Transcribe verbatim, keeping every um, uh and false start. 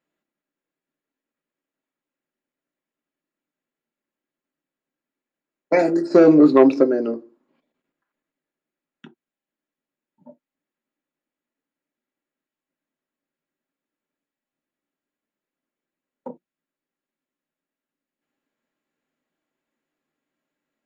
É, não sei os nomes também, não.